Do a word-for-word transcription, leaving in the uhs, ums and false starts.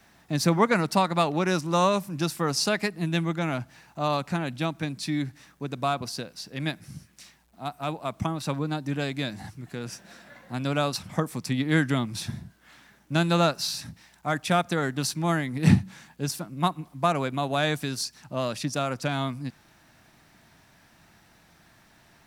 And so we're going to talk about what is love just for a second, and then we're going to uh, kind of jump into what the Bible says. Amen. I, I, I promise I will not do that again because I know that was hurtful to your eardrums. Nonetheless, our chapter this morning is, my, by the way, my wife is, uh, she's out of town.